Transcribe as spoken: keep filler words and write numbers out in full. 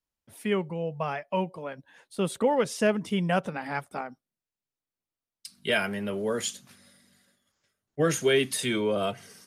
field goal by Oakland. So the score was seventeen nothing at halftime. Yeah, I mean, the worst worst way to uh,